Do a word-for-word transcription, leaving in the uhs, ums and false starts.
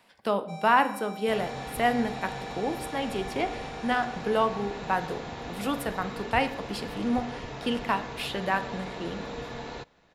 To bardzo wiele cennych artykułów znajdziecie na blogu Badoo. Wrzucę Wam tutaj w opisie filmu kilka przydatnych linków.